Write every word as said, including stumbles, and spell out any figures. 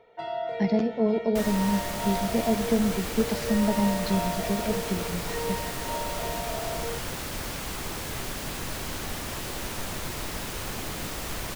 Арай ол олороннор бииргэ өрдөн бүгкүү тахсан баран дьиэлэригэр эргиллибэттэр